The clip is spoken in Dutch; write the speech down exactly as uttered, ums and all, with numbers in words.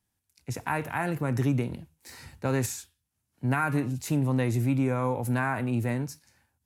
is uiteindelijk maar drie dingen. Dat is na het zien van deze video of na een event